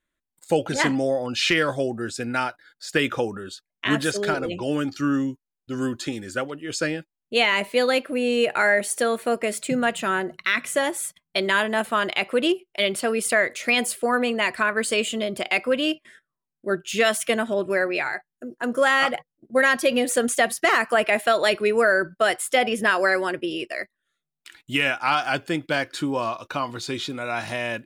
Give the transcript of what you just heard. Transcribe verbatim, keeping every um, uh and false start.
focusing yeah. more on shareholders and not stakeholders. Absolutely. We're just kind of going through the routine. Is that what you're saying? Yeah, I feel like we are still focused too much on access and not enough on equity. And until we start transforming that conversation into equity, we're just going to hold where we are. I'm, I'm glad we're not taking some steps back like I felt like we were, but steady's not where I want to be either. Yeah, I, I think back to uh, a conversation that I had